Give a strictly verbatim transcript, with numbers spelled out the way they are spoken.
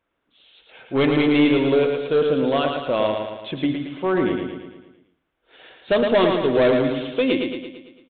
when we need a certain lifestyle to be free. Sometimes the way we speak